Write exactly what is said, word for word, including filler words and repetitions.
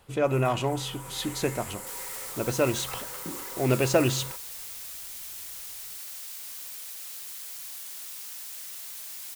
faire de l'argent sur, sur cet argent. On appelle ça le spread. On appelle ça le spread.